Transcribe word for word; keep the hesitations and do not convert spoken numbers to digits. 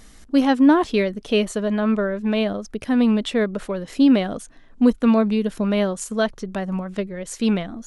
We have not here the case of a number of males becoming mature before the females, with the more beautiful males selected by the more vigorous females.